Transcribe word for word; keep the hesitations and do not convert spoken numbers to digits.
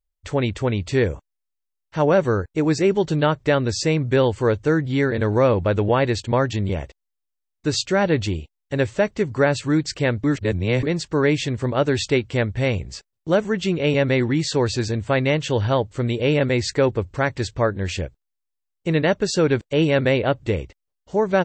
twenty twenty-two. However, it was able to knock down the same bill for a third year in a row by the widest margin yet. The strategy, an effective grassroots campaign, inspiration from other state campaigns, leveraging A M A resources and financial help from the A M A scope of practice partnership. In an episode of A M A Update, Horvath